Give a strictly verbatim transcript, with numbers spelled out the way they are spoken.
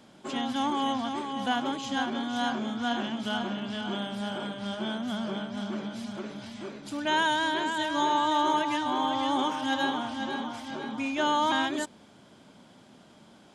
تو لحظه‌های آخرم بیا